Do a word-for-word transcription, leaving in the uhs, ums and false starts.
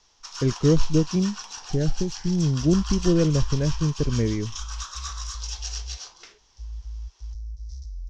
El cross-docking se hace sin ningún tipo de almacenaje intermedio.